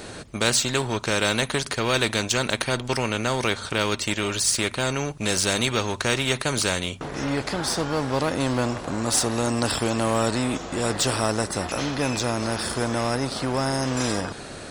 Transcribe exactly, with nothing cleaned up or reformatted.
باسی لەو هۆکارانە کرد کەوا لە گەنجان ئەکات بڕۆنە ناو ڕێکخراوە تیرۆریستیەکان و نەزانی بە هۆکاری یەکەم زانی. یەکەم سەبەب بەڕێی من مەسەڵەن نەخوێنەواری یا جەهالەتە. ئەم گەنجانە خوێنەوارێکی وایان نییە.